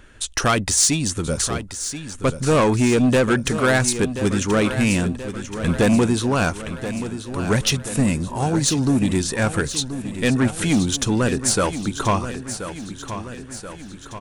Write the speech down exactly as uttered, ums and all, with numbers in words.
tried to seize the vessel, but though he endeavored to grasp it with his right hand, and then with his left, the wretched thing always eluded his efforts, and refused to let itself be caught.